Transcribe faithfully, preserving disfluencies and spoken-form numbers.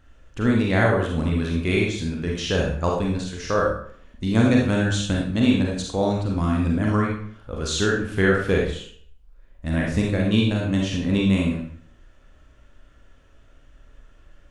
During the hours when he was engaged in the big shed helping Mister Sharp, the young inventor spent many minutes calling to mind the memory of a certain fair face, and I think I need not mention any name